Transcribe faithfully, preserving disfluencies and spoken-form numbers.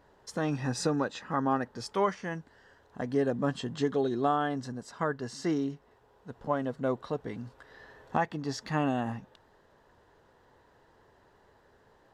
This thing has so much harmonic distortion, I get a bunch of jiggly lines and it's hard to see the point of no clipping. I can just kind of